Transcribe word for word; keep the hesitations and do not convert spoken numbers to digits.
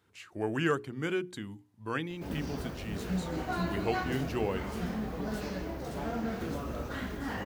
where we are committed to bringing people to Jesus. We hope you enjoy.